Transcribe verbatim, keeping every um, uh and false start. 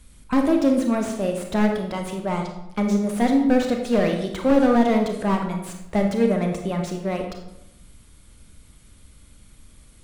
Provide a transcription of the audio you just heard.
Arthur Dinsmore's face darkened as he read, and in a sudden burst of fury he tore the letter into fragments, then threw them into the empty grate.